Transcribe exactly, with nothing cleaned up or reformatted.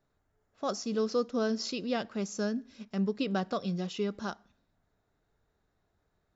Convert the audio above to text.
Fort Siloso Tours Shipyard Crescent and Bukit Batok Industrial Park